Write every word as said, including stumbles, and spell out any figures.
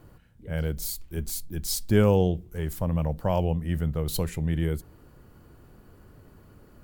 Yes. And it's it's it's still a fundamental problem, even though social media